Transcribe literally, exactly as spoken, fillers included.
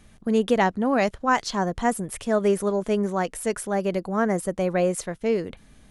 When you get up north, watch how the peasants kill these little things like six-legged iguanas that they raise for food.